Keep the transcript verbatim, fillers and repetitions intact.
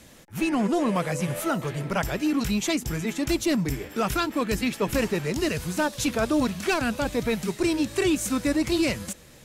Vino în noul magazin Flanco din Bragadiru din șaisprezece decembrie. La Flanco găsești oferte de nerefuzat și cadouri garantate pentru primii trei sute de clienți.